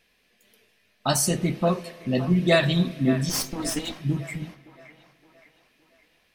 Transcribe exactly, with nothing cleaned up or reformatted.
À cette époque, la Bulgarie ne disposait d'aucune